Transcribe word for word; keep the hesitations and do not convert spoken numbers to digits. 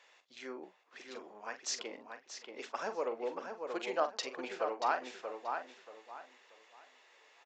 You, with you, your white skin. White skin. If I were a woman, would you not take me for a wife? For a wife?